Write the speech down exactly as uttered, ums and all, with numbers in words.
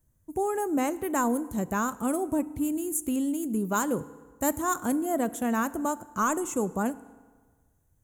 પૂર્ણ મેલ્ટડાઉન થતાં અણુભઠ્ઠીની સ્ટીલની દિવાલો તથા અન્ય રક્ષણાત્મક આડશો પણ